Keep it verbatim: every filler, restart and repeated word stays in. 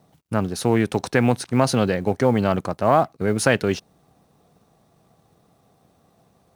なのでそういう特典もつきますので、ご興味のある方はウェブサイトを